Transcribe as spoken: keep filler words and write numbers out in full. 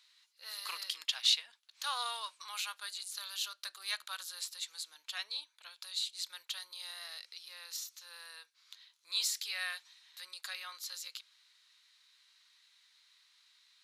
w krótkim czasie? To można powiedzieć zależy od tego, jak bardzo jesteśmy zmęczeni, prawda? Jeśli zmęczenie jest niskie, wynikające z jakiegoś